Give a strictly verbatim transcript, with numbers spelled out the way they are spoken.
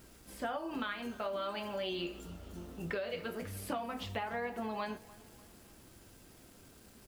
so mind-blowingly good. It was like so much better than the ones